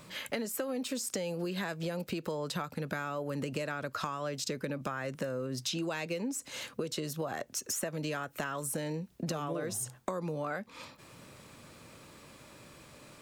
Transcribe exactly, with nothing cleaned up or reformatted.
And it's so interesting. We have young people talking about when they get out of college, they're going to buy those G-Wagons, which is what, seventy odd thousand dollars or more.